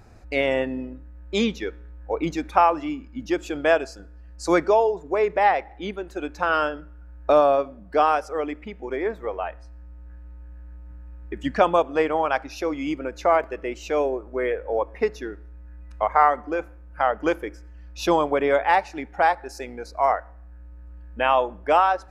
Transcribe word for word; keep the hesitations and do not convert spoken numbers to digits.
in Egypt, or Egyptology, Egyptian medicine. So it goes way back, even to the time of God's early people, the Israelites. If you come up later on, I can show you even a chart that they showed where, or a picture, or hieroglyph, hieroglyphics, showing where they are actually practicing this art. Now, God's